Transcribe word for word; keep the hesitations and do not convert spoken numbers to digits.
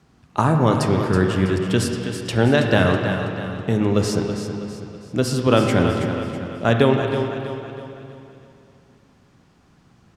I want to encourage you to just, just turn that down, down, down and listen. listen, listen, listen. This is what I'm trying to do. I don't... I don't